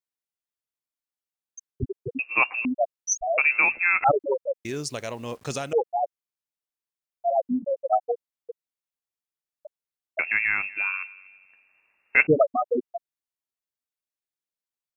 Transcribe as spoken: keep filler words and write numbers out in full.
Is like I don't know because I know.